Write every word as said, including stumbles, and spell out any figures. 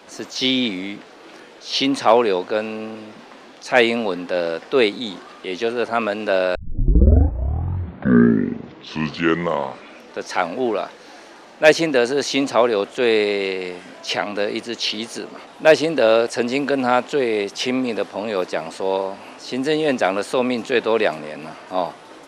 是基于新潮流跟蔡英文的对弈，也就是他们的时间呐的产物了。赖清德是新潮流最强的一支棋子嘛。赖清德曾经跟他最亲密的朋友讲说，行政院长的寿命最多两年了哦。